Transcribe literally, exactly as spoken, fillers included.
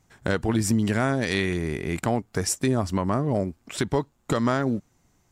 euh, pour les immigrants est, est contesté en ce moment. On ne sait pas comment ou